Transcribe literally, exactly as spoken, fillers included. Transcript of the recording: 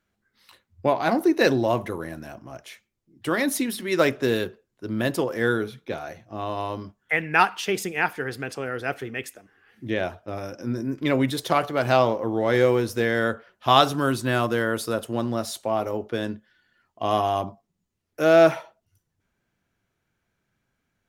Well, I don't think they love Durant that much. Durant seems to be like the the mental errors guy, um, and not chasing after his mental errors after he makes them. Yeah, uh, and then you know we just talked about how Arroyo is there, Hosmer is now there, so that's one less spot open. Um, uh,